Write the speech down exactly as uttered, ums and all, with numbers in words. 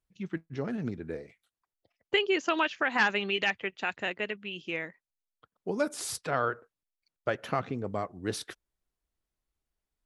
Thank you for joining me today. Thank you so much for having me, Doctor Chaka. Good to be here. Well, let's start by talking about risk